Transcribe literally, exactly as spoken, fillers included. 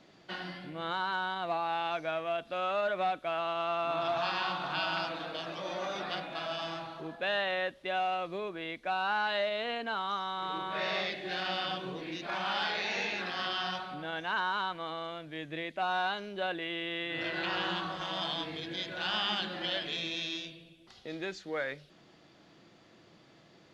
महाभागवतोर्भका उपेत्य भुवि कायेन न नाम vidritanjali. In this way,